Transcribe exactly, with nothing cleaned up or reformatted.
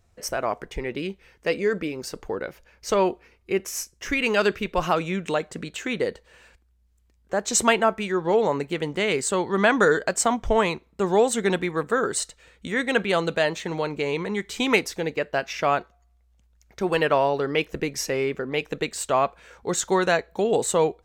It's that opportunity that you're being supportive. So it's treating other people how you'd like to be treated. That just might not be your role on the given day. So remember, at some point, the roles are going to be reversed. You're going to be on the bench in one game, and your teammate's going to get that shot to win it all, or make the big save, or make the big stop, or score that goal. So